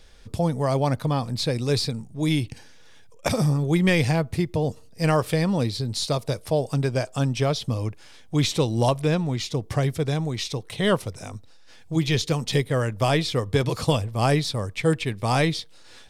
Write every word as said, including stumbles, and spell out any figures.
point where I want to come out and say, listen, we we may have people in our families and stuff that fall under that unjust mode. We still love them. We still pray for them. We still care for them. We just don't take our advice or biblical advice or church advice